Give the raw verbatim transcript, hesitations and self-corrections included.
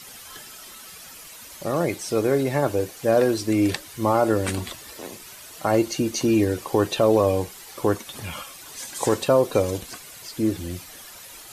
Alright, so there you have it. That is the modern I T T or Cortello, Cort, Cortelco, excuse me,